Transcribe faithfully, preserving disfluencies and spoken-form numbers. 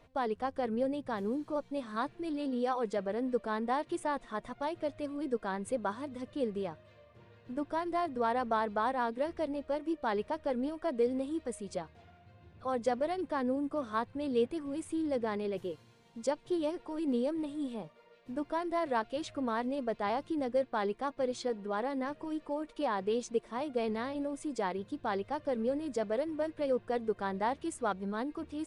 पालिका कर्मियों ने कानून को अपने हाथ में ले लिया और जबरन दुकानदार के साथ हाथापाई करते हुए दुकान से बाहर धकेल दिया। दुकानदार द्वारा बार बार आग्रह करने पर भी पालिका कर्मियों का दिल नहीं पसीजा और जबरन कानून को हाथ में लेते हुए सील लगाने लगे, जबकि यह कोई नियम नहीं है। दुकानदार राकेश कुमार ने बताया कि नगर पालिका परिषद द्वारा न कोई कोर्ट के आदेश दिखाए गए, न एनओसी जारी की। पालिका कर्मियों ने जबरन बल प्रयोग कर दुकानदार के स्वाभिमान को ठेस